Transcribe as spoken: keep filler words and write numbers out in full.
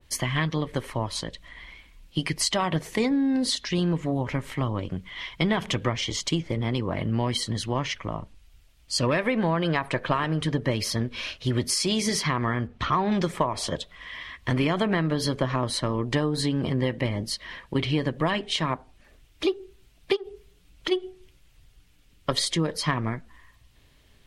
the handle of the faucet, he could start a thin stream of water flowing, enough to brush his teeth in anyway and moisten his washcloth. So every morning after climbing to the basin, he would seize his hammer and pound the faucet, and the other members of the household, dozing in their beds, would hear the bright, sharp blink, blink, blink of Stuart's hammer